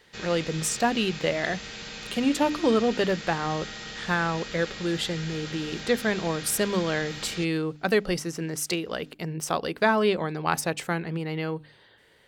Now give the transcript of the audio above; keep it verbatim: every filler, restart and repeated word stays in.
really been studied there. Can you talk a little bit about how air pollution may be different or similar to other places in the state, like in Salt Lake Valley or in the Wasatch Front? I mean, I know